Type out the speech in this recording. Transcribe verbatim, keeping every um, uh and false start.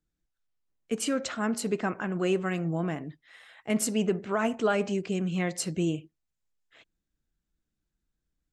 It's your time to become an unwavering woman and to be the bright light you came here to be.